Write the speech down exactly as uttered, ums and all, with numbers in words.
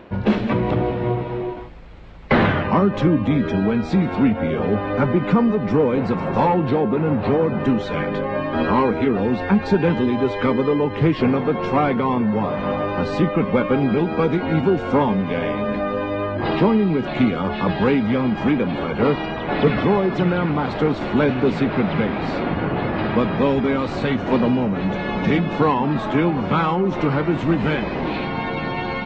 R two D two and C three P O have become the droids of Thal Jobin and Jord Dusat. Our heroes accidentally discover the location of the Trigon one, a secret weapon built by the evil Thrawn gang. Joining with Kia, a brave young freedom fighter, the droids and their masters fled the secret base. But though they are safe for the moment, Tig Thrawn still vows to have his revenge.